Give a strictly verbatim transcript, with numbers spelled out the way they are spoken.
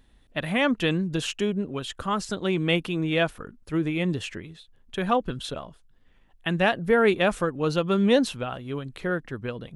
At Hampton, the student was constantly making the effort through the industries to help himself, and that very effort was of immense value in character building.